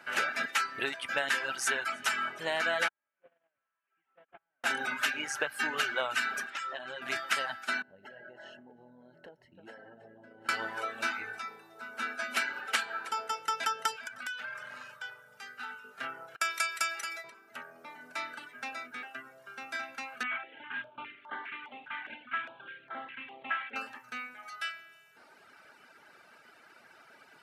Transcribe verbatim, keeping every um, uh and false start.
Rügyben őrzött level vízbe fulladt, elvitte a jeges múltat, jaj.